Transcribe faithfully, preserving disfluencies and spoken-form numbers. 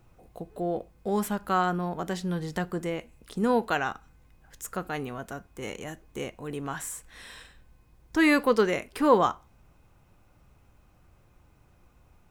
ここ大阪の私の自宅で昨日からふつかかんにわたってやっております。ということで今日は